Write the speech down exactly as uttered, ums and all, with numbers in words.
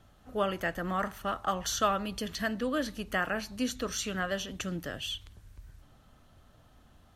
Qualitat amorfa el so mitjançant dues guitarres distorsionades juntes.